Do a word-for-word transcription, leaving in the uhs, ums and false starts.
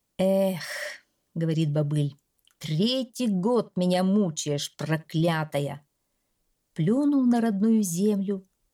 «Эх, — говорит бобыль, — третий год меня мучаешь, проклятая!» Плюнул на родную землю